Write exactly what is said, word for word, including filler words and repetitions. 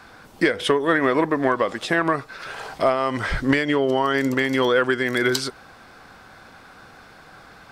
Yeah, so anyway, a little bit more about the camera. Um, manual wind, manual everything. It is